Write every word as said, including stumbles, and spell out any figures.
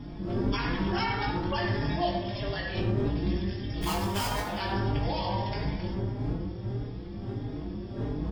Большого человека.